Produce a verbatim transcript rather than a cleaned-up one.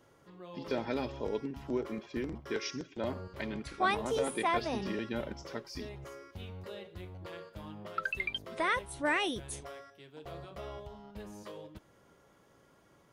Rita Hallervorden fuhr im Film Der Schnüffler einen Granada der ersten Serie als Taxi. That's right.